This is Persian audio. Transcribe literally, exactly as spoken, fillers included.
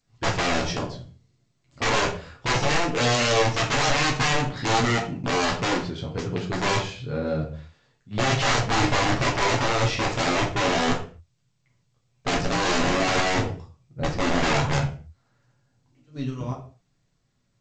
بفرمایید. حسین سفرتون خیلی خیلی خیلی خوش گذشت. یکی از بهترین کارهاش یه سلام به میدونم